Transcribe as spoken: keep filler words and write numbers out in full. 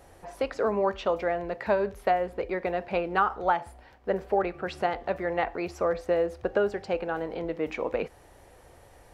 Six or more children, the code says that you're going to pay not less than forty percent of your net resources, but those are taken on an individual basis.